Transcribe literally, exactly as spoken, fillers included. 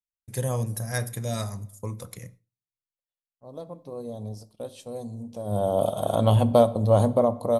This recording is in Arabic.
فاكرها وانت قاعد كده عن طفولتك يعني؟ والله برضو يعني ذكريات شوية إن أنت، أنا أحب كنت بحب ألعب كورة